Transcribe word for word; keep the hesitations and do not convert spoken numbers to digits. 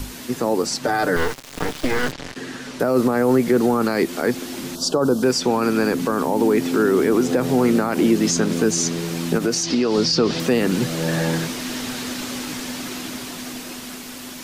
with all the spatter right here. That was my only good one. I, I started this one and then it burnt all the way through. It was definitely not easy since this, you know, the steel is so thin.